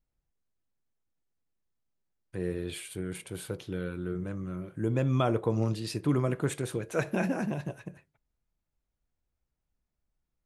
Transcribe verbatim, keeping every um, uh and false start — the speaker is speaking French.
Et je te, je te souhaite le, le même, le même mal, comme on dit. C'est tout le mal que je te souhaite.